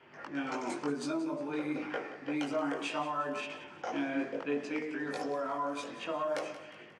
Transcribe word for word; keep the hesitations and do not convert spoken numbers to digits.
You know, presumably these aren't charged. Uh, they take three or four hours to charge.